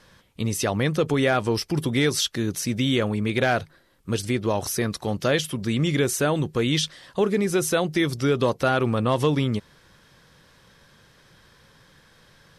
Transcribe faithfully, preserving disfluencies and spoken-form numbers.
Inicialmente apoiava os portugueses que decidiam emigrar, mas devido ao recente contexto de imigração no país, a organização teve de adotar uma nova linha.